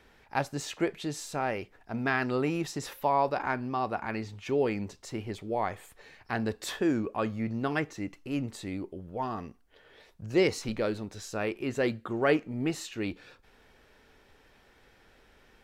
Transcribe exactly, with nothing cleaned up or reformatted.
As the scriptures say, a man leaves his father and mother and is joined to his wife, and the two are united into one. This, he goes on to say, is a great mystery.